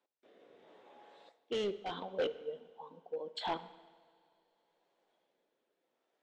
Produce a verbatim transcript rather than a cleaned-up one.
立法委员黄国昌